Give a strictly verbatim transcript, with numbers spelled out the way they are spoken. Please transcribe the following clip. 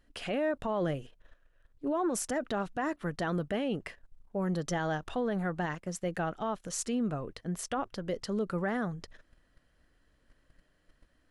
"Care, Polly! You almost stepped off backward down the bank," warned Adela, pulling her back as they got off the steamboat and stopped a bit to look around.